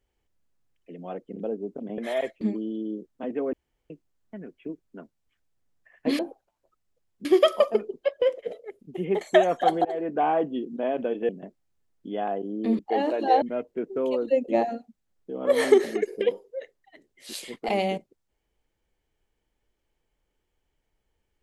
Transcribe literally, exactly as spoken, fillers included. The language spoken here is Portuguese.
Ele mora aqui no Brasil também, né? E... Mas eu olhei, é meu tio? Não. Aí, de repente, a familiaridade, né, da gente, né? E aí, uhum. as pessoas... Que legal. Eu amo muito isso. É...